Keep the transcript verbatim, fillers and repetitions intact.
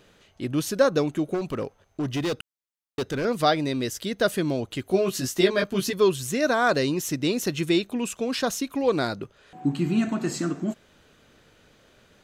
e do cidadão que o comprou. O diretor do Detran, Wagner Mesquita, afirmou que com o sistema é possível zerar a incidência de veículos com chassi clonado. O que vinha acontecendo com